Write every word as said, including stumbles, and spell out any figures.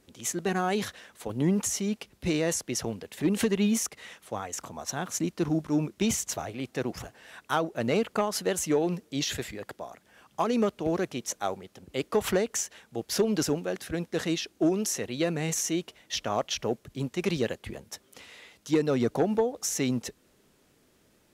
Im Dieselbereich von neunzig P S bis hundertfünfunddreissig, von eins Komma sechs Liter Hubraum bis zwei Liter rauf. Auch eine Erdgasversion ist verfügbar. Alle Motoren gibt es auch mit dem Ecoflex, der besonders umweltfreundlich ist und serienmässig Start-Stopp integrieren tun. Die neuen Combo sind